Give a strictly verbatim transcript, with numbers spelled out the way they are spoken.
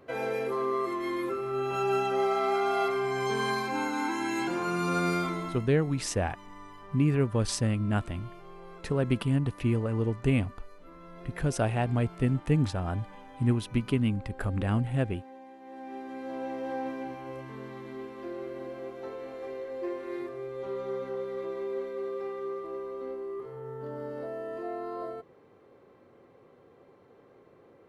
So there we sat, neither of us saying nothing, till I began to feel a little damp, because I had my thin things on and it was beginning to come down heavy.